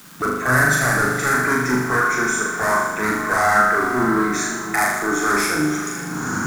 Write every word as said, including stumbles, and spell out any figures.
The plants had attempted to purchase the property prior to Hooley's acquisition.